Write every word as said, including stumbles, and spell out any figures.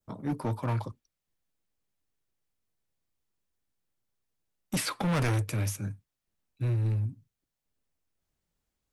よくわからんかった。そこまではやってないですね。うんうん。